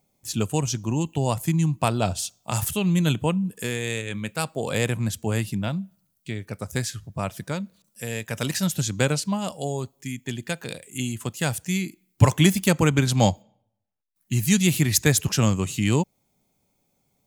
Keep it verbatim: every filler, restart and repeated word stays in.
της λεωφόρου Συγκρού, το Atheneum Palace. Αυτόν μήνα λοιπόν, ε, μετά από έρευνες που έγιναν και καταθέσεις που πάρθηκαν, ε, καταλήξαν στο συμπέρασμα ότι τελικά η φωτιά αυτή προκλήθηκε από εμπειρισμό. Οι δύο διαχειριστές του ξενοδοχείου